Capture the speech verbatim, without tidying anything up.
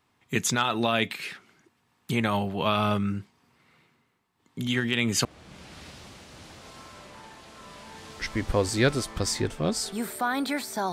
It's not like, you know, um, you're getting so. Spiel pausiert, es passiert was. You find yourself